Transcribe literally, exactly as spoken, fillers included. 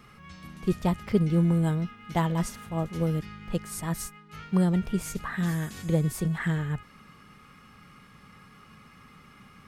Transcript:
ที่จัดขึ้นอยู่เมือง Dallas Fort Worth Texas เมื่อวันที่สิบห้าเดือนสิงหาคม